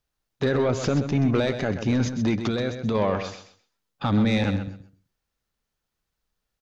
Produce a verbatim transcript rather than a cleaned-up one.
There was something black against the glass doors. A man.